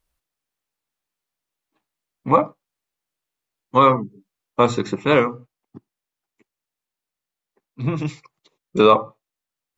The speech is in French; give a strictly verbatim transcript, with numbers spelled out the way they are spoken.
Ouais, ouais, ah, c'est exceptionnel, hein. C'est ça.